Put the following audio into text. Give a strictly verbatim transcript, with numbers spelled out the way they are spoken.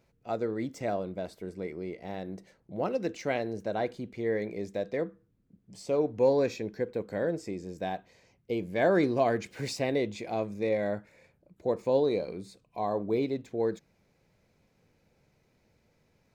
other retail investors lately. And one of the trends that I keep hearing is that they're so bullish in cryptocurrencies is that a very large percentage of their portfolios are weighted towards